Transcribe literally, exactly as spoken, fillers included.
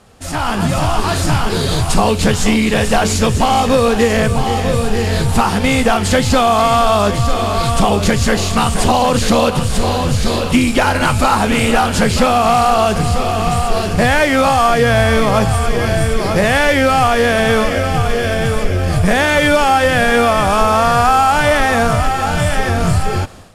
تا کشید دست و پا بودیم فهمیدم چه شد، تا که چشمم تار شد دیگر نفهمیدم چه شد. ای وای ای وای ای وای ای وای ای وای